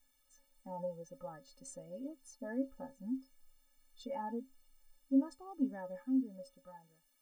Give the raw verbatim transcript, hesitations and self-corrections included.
Annie was obliged to say. "It's very pleasant." She added, "You must all be rather hungry, Mister Brandreth.